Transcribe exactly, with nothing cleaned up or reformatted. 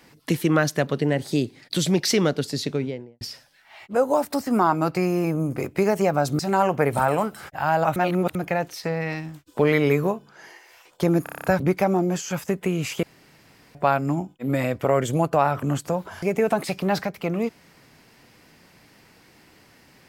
Τι θυμάστε από την αρχή του σμιξίματος της οικογένειας? Εγώ αυτό θυμάμαι, ότι πήγα διαβασμένη σε ένα άλλο περιβάλλον, αλλά με κράτησε πολύ λίγο και μετά μπήκαμε αμέσως σε αυτή τη σχέση πάνω, με προορισμό το άγνωστο, γιατί όταν ξεκινάς κάτι καινούριο